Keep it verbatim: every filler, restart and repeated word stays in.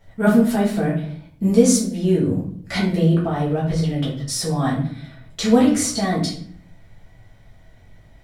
Reverend Pfeiffer, this view conveyed by Representative Swan, to what extent